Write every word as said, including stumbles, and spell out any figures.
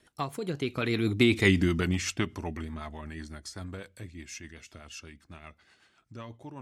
A fogyatékkal élők békeidőben is több problémával néznek szembe egészséges társaiknál, de a korona